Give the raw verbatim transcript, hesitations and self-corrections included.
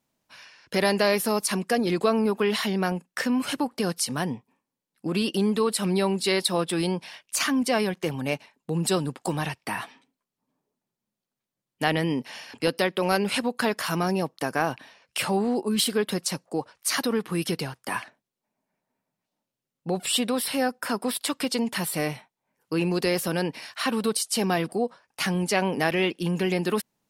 베란다에서 잠깐 일광욕을 할 만큼 회복되었지만 우리 인도 점령지의 저주인 창자열 때문에 몸져 눕고 말았다. 나는 몇 달 동안 회복할 가망이 없다가 겨우 의식을 되찾고 차도를 보이게 되었다. 몹시도 쇠약하고 수척해진 탓에 의무대에서는 하루도 지체 말고 당장 나를 잉글랜드로